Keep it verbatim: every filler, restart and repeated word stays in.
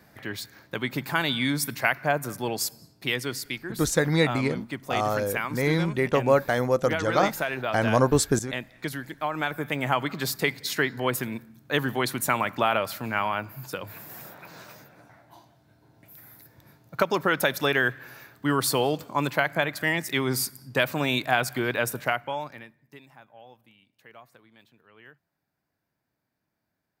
that we could kind of use the trackpads as little piezo speakers. To send me a D M, um, we could play different uh, sounds name, date of birth, time, birth, or jagah, really excited about and that. one or two specific. Because we were automatically thinking how we could just take straight voice and every voice would sound like GLaDOS from now on. So, a couple of prototypes later, we were sold on the trackpad experience. It was definitely as good as the trackball, and it didn't have all of the trade-offs that we mentioned earlier.